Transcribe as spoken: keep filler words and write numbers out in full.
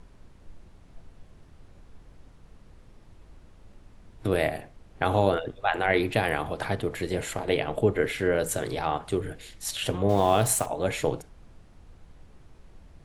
对，然后你往那儿一站，然后他就直接刷脸，或者是怎样，就是什么扫个手